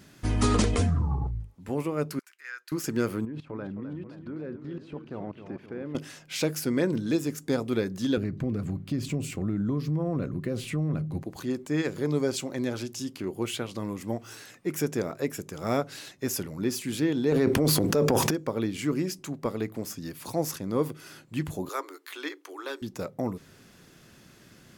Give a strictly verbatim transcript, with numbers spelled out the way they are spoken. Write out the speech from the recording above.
Bonjour à toutes et à tous et bienvenue sur la Minute de la D I L sur quarante-huit F M. Chaque semaine, les experts de la D I L répondent à vos questions sur le logement, la location, la copropriété, rénovation énergétique, recherche d'un logement, et cetera, et cetera. Et selon les sujets, les réponses sont apportées par les juristes ou par les conseillers France Rénov' du programme Clé pour l'habitat en logement.